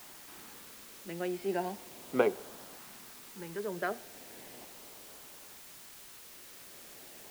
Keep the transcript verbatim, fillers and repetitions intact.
明我意思㗎？明。明都仲唔走？